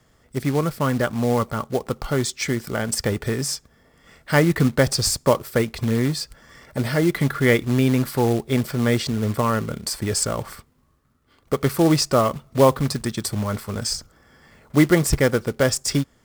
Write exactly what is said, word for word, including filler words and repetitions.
If you want to find out more about what the post-truth landscape is, how you can better spot fake news, and how you can create meaningful informational environments for yourself. But before we start, welcome to Digital Mindfulness. We bring together the best teachers